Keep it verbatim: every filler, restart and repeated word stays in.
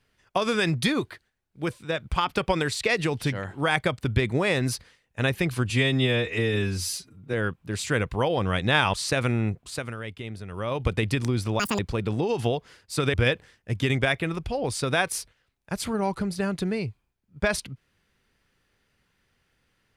other than Duke, with that popped up on their schedule to sure. rack up the big wins. And I think Virginia is they're they're straight up rolling right now, seven seven or eight games in a row. But they did lose the last they played to Louisville, so they bit at getting back into the polls. So that's that's where it all comes down to me. Best.